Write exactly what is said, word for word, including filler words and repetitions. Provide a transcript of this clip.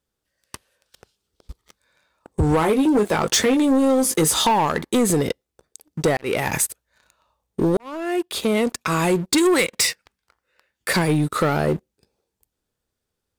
Riding without training wheels is hard, isn't it? Daddy asked. Why can't I do it? Caillou cried.